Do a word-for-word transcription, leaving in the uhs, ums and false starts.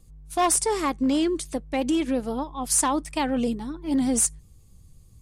Foster had named the Pedee River of South Carolina in his